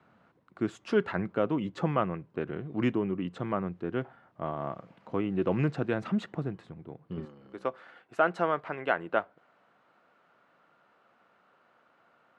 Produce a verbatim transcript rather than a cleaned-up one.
그 수출 단가도 이천만 원대를 우리 돈으로 이천만 원대를 어, 거의 이제 넘는 차들이 한 삼십 퍼센트 정도. 음. 그래서 싼 차만 파는 게 아니다.